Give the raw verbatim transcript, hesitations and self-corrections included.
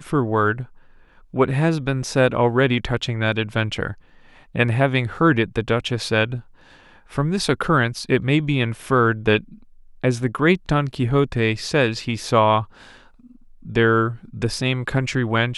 for word what has been said already touching that adventure, and having heard it, the Duchess said, "From this occurrence it may be inferred that, as the great Don Quixote says he saw there the same country wench